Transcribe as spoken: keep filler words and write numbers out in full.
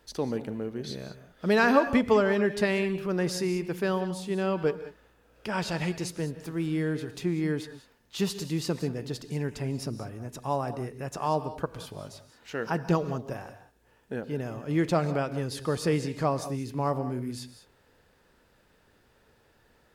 Still making movies. Yeah. I mean, I hope people are entertained when they see the films, you know, but gosh, I'd hate to spend three years or two years just to do something that just entertained somebody. And that's all I did. That's all the purpose was. Sure. I don't want that. Yeah. You know, you're talking about, you know, Scorsese calls these Marvel movies